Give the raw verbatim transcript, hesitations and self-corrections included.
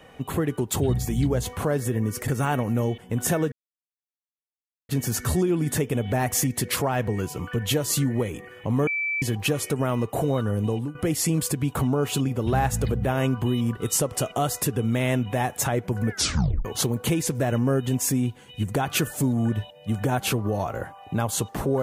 critical towards the U S president is because, I don't know, intelligence is clearly taking a backseat to tribalism. But just you wait. Emergencies are just around the corner, and though Lupe seems to be commercially the last of a dying breed, it's up to us to demand that type of material. So in case of that emergency, you've got your food, you've got your water. Now support